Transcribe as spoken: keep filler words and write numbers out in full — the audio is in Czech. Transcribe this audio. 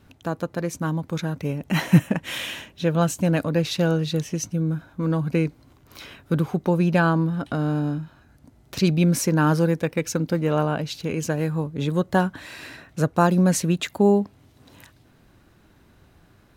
Táta tady s náma pořád je, že vlastně neodešel, že si s ním mnohdy v duchu povídám, tříbím si názory, tak jak jsem to dělala ještě i za jeho života. Zapálíme svíčku